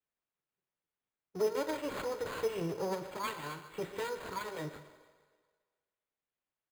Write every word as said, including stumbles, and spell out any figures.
Whenever he saw the sea or fire, he fell silent.